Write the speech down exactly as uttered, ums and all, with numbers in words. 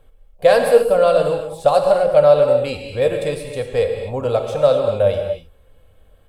Cancer కణాలను సాధారణ కణాల నుండి వేరు చేసి చెప్పే మూడు లక్షణాలు ఉన్నాయి.